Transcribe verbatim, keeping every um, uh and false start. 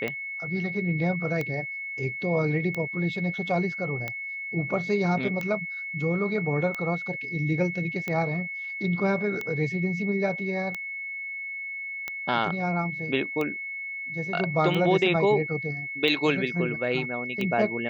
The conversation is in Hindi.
पे। अभी लेकिन इंडिया में पता है क्या है, एक तो ऑलरेडी पॉपुलेशन एक सौ चालीस करोड़ है, ऊपर से यहाँ पे हम्म। मतलब जो लोग ये बॉर्डर क्रॉस करके इलीगल तरीके से आ रहे हैं, इनको यहाँ पे रेसिडेंसी मिल जाती है यार, हाँ, इतनी आराम से। बिल्कुल। जैसे अ, जो तुम वो बांग्लादेश से देखो। माइग्रेट होते हैं, बिल्कुल या फिर बिल्कुल, वही श्रीलंका, मैं उन्हीं की बात इनफैक्ट बोलने